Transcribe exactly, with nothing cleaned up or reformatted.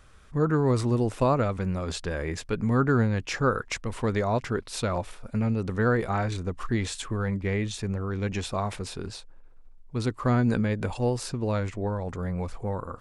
Murder was little thought of in those days, but murder in a church, before the altar itself, and under the very eyes of the priests who were engaged in their religious offices, was a crime that made the whole civilized world ring with horror.